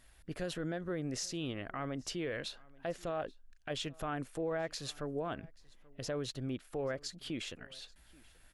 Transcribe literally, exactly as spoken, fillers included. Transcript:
Because remembering the scene, I'm in tears. I thought I should find four axes for one, as I was to meet four executioners.